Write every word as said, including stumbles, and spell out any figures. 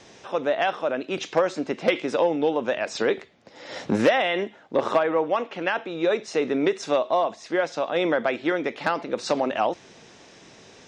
on each person to take his own lulav ve'esrik, then l'chayra one cannot be yotzei the mitzvah of Sfiras ha'omer by hearing the counting of someone else.